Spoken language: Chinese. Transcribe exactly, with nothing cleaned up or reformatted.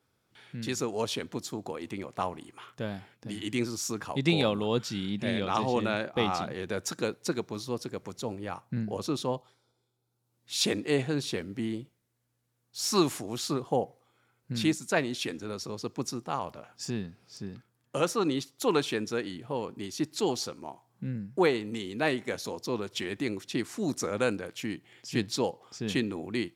嗯、其实我选不出国一定有道理嘛，对，对你一定是思考过，一定有逻辑，一定有这些背景。然后呢，啊，也的这个这个不是说这个不重要，嗯、我是说选 A 和选 B 是福是祸，嗯、其实在你选择的时候是不知道的，是是，而是你做了选择以后，你去做什么。嗯、为你那个所做的决定去负责任的去去做，去努力，